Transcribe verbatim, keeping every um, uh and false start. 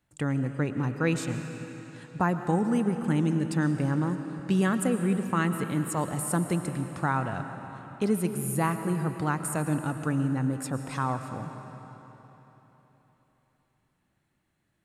during the Great Migration. By boldly reclaiming the term Bama, Beyoncé redefines the insult as something to be proud of. It is exactly her Black Southern upbringing that makes her powerful.